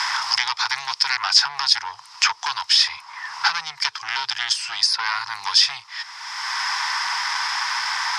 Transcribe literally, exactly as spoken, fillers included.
우리가 받은 것들을 마찬가지로 조건 없이 하느님께 돌려드릴 수 있어야 하는 것이